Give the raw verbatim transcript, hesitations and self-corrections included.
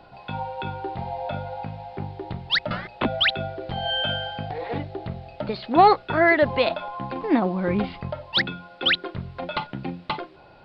This won't hurt a bit. No worries.